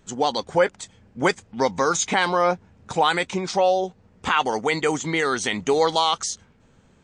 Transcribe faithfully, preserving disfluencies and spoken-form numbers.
is well equipped with reverse camera, climate control, power windows, mirrors, and door locks.